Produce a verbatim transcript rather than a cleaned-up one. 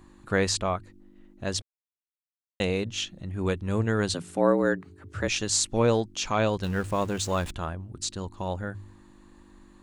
Greystock, as age, and who had known her as a forward, capricious, spoiled child in her father's lifetime, would still call her.